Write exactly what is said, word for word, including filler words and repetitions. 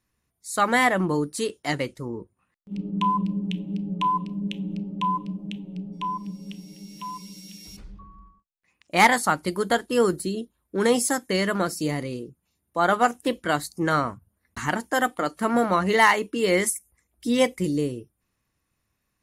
ସମାରମ୍ଭ ଏବେଠୁ। ଏହାର ସଠିକ ଉତ୍ତରଟି ହେଉଛି ଉଣେଇଶହ ତେର ମସିହାରେ। ପରବର୍ତ୍ତୀ ପ୍ରଶ୍ନ, ଭାରତର ପ୍ରଥମ ମହିଳା ଆଇପିଏସ୍ କିଏ ଥିଲେ?